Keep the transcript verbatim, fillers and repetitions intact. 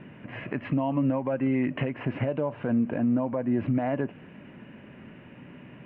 It's normal, nobody takes his head off and, and nobody is mad at